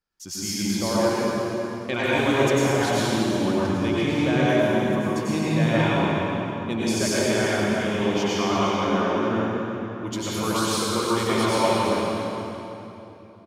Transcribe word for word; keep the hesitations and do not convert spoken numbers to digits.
The season started, and I feel like it's absolutely important. They came back from ten down in the second half of the Chicago, which is the first, the first game I saw.